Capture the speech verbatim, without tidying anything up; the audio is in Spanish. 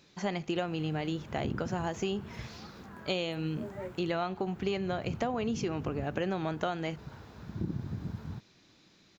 en estilo minimalista y cosas así, eh, y lo van cumpliendo. Está buenísimo porque aprendo un montón de